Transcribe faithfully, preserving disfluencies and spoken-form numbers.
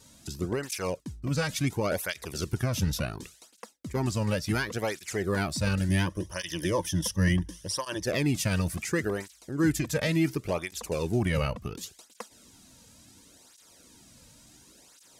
as the Rimshot, that was actually quite effective as a percussion sound. Drumazon lets you activate the trigger out sound in the output page of the options screen, assign it to any channel for triggering, and route it to any of the plugin's twelve audio outputs.